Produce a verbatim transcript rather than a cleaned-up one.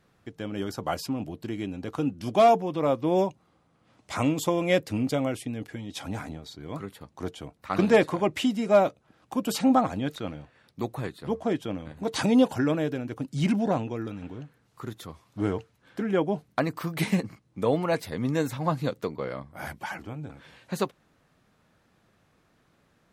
그렇기 때문에 여기서 말씀을 못 드리겠는데 그건 누가 보더라도 방송에 등장할 수 있는 표현이 전혀 아니었어요. 그렇죠. 그렇죠. 근데 그걸 피디가 그것도 생방 아니었잖아요. 녹화했죠. 녹화했잖아요. 네. 그러니까 당연히 걸러내야 되는데 그건 일부러 안 걸러낸 거예요? 그렇죠. 왜요? 뜨려고? 아니 그게 너무나 재밌는 상황이었던 거예요. 아, 말도 안 되는. 해서